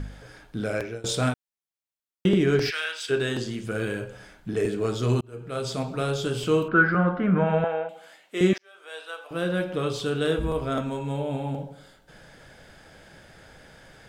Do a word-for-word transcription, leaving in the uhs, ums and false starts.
La jacinthe chasse des hivers, les oiseaux de place en place sautent gentiment, et je vais après la cloche se lève un moment.